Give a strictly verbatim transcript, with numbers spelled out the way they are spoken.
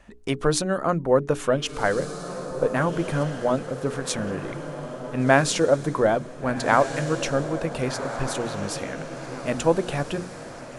a prisoner on board the French pirate, but now become one of the fraternity. And Master of the Greb went out and returned with a case of pistols in his hand, and told the captain